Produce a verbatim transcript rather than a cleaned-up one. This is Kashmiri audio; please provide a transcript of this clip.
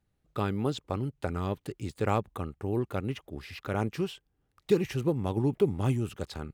کامہ منٛز پنن تناو تہٕ اضطراب کنٹرول کرنٕچ کوشش کران چھس، تیٚلہ چھس بہٕ مغلوب تہٕ مایوس گژھان۔